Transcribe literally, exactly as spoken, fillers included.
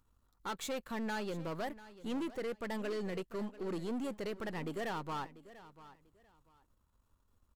அக்ஷய் கண்ணா என்பவர் இந்தி திரைப்படங்களில் நடிக்கும் ஒரு இந்திய திரைப்பட நடிகர் ஆவார்.